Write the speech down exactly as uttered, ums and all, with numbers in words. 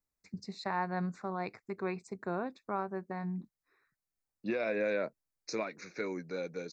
to share them for like the greater good rather than. Yeah, yeah, yeah. To like fulfill the the